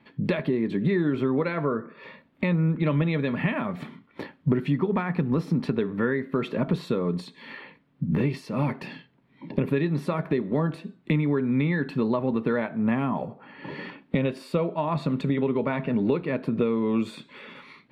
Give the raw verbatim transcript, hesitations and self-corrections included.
decades or years or whatever. And, you know, many of them have. But if you go back and listen to their very first episodes, they sucked. And if they didn't suck, they weren't anywhere near to the level that they're at now. And it's so awesome to be able to go back and look at those